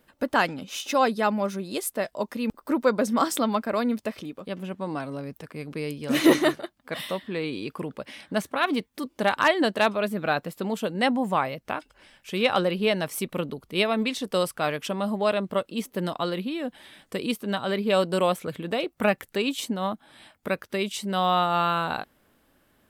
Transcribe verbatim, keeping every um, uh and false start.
Питання, що я можу їсти, окрім крупи без масла, макаронів та хліба? Я б вже померла від такого, якби я їла картоплю і крупи. Насправді, тут реально треба розібратись, тому що не буває так, що є алергія на всі продукти. Я вам більше того скажу, якщо ми говоримо про істинну алергію, то істинна алергія у дорослих людей практично, практично